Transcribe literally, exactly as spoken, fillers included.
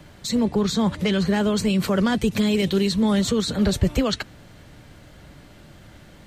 curso de los grados de informática y de turismo en sus respectivos